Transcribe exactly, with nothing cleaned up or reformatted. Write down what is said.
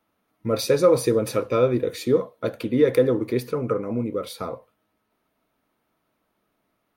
Mercès a la seva encertada direcció, adquirí aquella orquestra un renom universal.